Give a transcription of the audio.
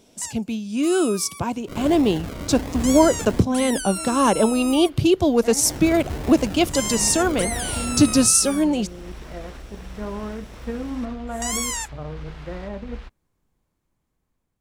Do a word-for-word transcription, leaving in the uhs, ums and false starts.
can be used by the enemy to thwart the plan of God. And we need people with a spirit, with a gift of discernment to discern these.